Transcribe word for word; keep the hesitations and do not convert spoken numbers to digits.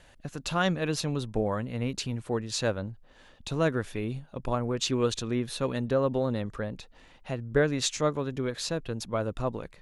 At the time Edison was born, in eighteen forty-seven, telegraphy, upon which he was to leave so indelible an imprint, had barely struggled into acceptance by the public.